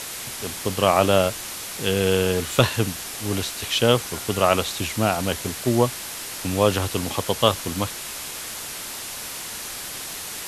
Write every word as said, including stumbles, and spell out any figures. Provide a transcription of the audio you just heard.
القدرة على الفهم والاستكشاف، والقدرة على استجماع أماكن القوة ومواجهة المخططات والمكر.